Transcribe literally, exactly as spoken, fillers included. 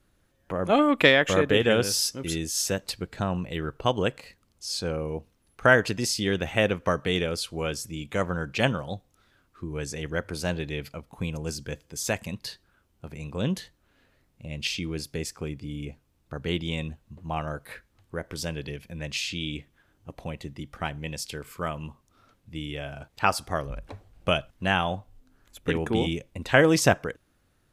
Bar- oh, okay. Actually, Barbados is set to become a republic. So prior to this year, the head of Barbados was the Governor General, who was a representative of Queen Elizabeth the Second of England. And she was basically the Barbadian monarch representative. And then she appointed the prime minister from the uh, House of Parliament. But now they will cool. be entirely separate.